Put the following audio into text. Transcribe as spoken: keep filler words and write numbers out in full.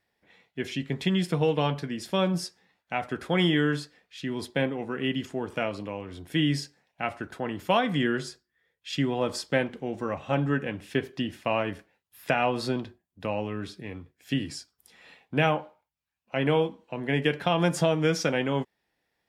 If she continues to hold on to these funds, after twenty years, she will spend over eighty-four thousand dollars in fees. After twenty-five years, she will have spent over one hundred fifty-five thousand dollars in fees. Now, I know I'm going to get comments on this, and I know